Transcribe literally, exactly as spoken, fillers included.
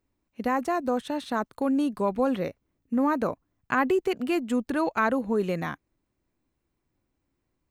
ᱨᱟᱡᱟ ᱫᱚᱥᱟᱨ ᱥᱟᱛᱠᱚᱨᱱᱤ ᱜᱚᱵᱚᱞ ᱨᱮ ᱱᱚᱣᱟ ᱫᱚ ᱟᱹᱰᱤ ᱛᱮᱫ ᱜᱮ ᱡᱩᱛᱨᱟᱣ ᱟᱹᱨᱩ ᱦᱳᱭ ᱞᱮᱱᱟ ᱾